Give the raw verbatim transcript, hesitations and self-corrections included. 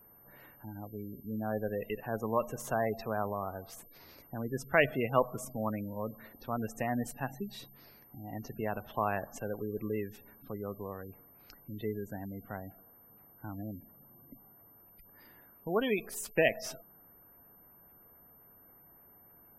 Uh, we, we know that it, it has a lot to say to our lives. And we just pray for your help this morning, Lord, to understand this passage and to be able to apply it so that we would live for your glory. In Jesus' name we pray. Amen. Well, what do we expect